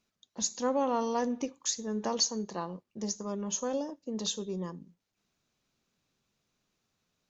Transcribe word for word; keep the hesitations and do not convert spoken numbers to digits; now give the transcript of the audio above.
Es troba a l'Atlàntic occidental central: des de Veneçuela fins a Surinam.